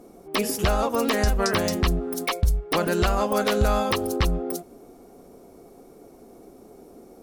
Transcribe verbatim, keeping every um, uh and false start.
This love will never end. What a love, what a love.